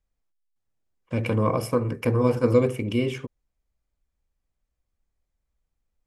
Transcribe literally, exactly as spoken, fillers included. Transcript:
كان هو أصلا كان هو كان ضابط في الجيش.